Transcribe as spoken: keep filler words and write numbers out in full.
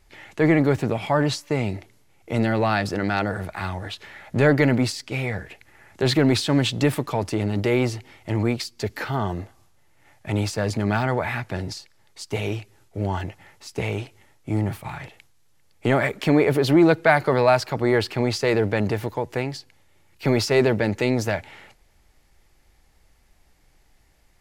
They're going to go through the hardest thing in their lives in a matter of hours. They're going to be scared. There's going to be so much difficulty in the days and weeks to come. And he says, no matter what happens, stay one, stay unified. You know, can we, if as we look back over the last couple of years, can we say there have been difficult things? Can we say there have been things that